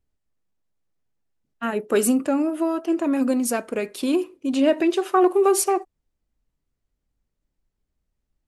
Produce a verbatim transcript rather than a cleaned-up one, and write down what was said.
Ai, pois então eu vou tentar me organizar por aqui e de repente eu falo com você.